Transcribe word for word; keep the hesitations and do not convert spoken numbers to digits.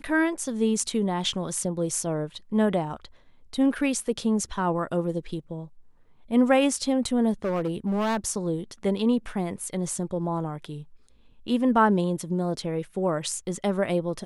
Concurrence of these two national assemblies served, no doubt, to increase the king's power over the people, and raised him to an authority more absolute than any prince in a simple monarchy, even by means of military force, is ever able to